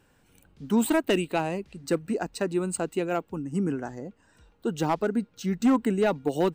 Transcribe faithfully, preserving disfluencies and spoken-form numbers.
दूसरा तरीका है कि जब भी अच्छा जीवन साथी अगर आपको नहीं मिल रहा है तो जहाँ पर भी चींटियों के लिए आप बहुत